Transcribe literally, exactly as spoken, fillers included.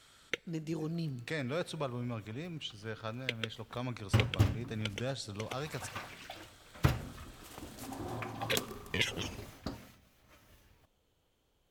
נדירונים. כן, לא יצאו באלבומים הרגילים, שזה אחד מהם, יש לו כמה גרסות באנגלית, אני יודע שזה לא אריק עצמו.